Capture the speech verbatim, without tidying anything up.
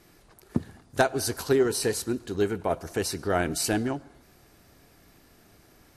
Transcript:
That was a clear assessment delivered by Professor Graham Samuel.